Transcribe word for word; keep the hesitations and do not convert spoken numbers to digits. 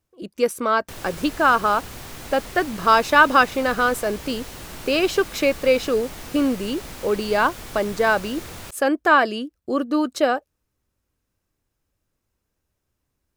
इत्यस्मात् अधिकाः तत्तद्भाषाभाषिणः सन्ति, तेषु क्षेत्रेषु हिन्दी, ओडिया, पञ्जाबी, सन्ताली, उर्दू च